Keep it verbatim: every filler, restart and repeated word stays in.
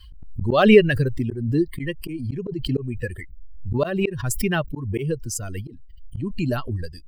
குவாலியர் நகரத்திலிருந்து கிழக்கே இருபது கிலோமீட்டர்கள் குவாலியர் ஹஸ்தினாபூர் பேஹத் சாலையில் யூட்டிலா உள்ளது.